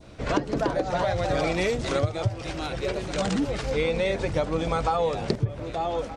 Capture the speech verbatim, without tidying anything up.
Yang ini berapa? Ini tiga puluh lima tahun.